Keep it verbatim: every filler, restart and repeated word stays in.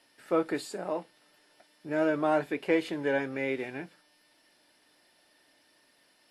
focus cell, another modification that I made in it.